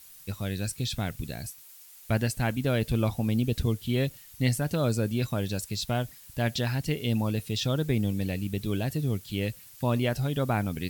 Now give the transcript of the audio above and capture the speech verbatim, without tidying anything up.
خارج از کشور بوده است. بعد از تبعید آیت الله خمینی به ترکیه، نهضت آزادی خارج از کشور در جهت اعمال فشار بین‌المللی به دولت ترکیه فعالیت‌هایی را برنامه‌ریزی